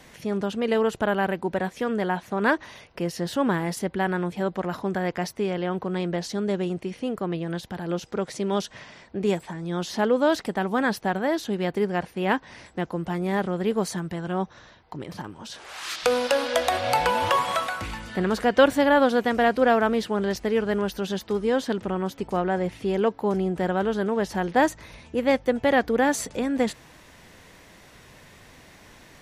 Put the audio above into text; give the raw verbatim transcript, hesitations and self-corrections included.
cientos mil euros para la recuperación de la zona, que se suma a ese plan anunciado por la Junta de Castilla y León con una inversión de veinticinco millones para los próximos diez años. Saludos, ¿qué tal? Buenas tardes, soy Beatriz García, me acompaña Rodrigo San Pedro. Comenzamos. Tenemos catorce grados de temperatura ahora mismo en el exterior de nuestros estudios. El pronóstico habla de cielo con intervalos de nubes altas y de temperaturas en descenso.